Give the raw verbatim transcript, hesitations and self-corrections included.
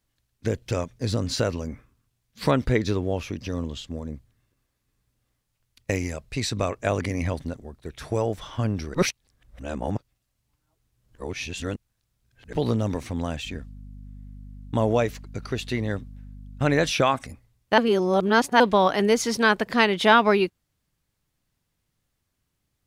that uh, is unsettling. Front page of the Wall Street Journal this morning. A uh, piece about Allegheny Health Network. There are twelve hundred. Pull the number from last year. My wife, uh, Christine here. Honey, that's shocking. And this is not the kind of job where you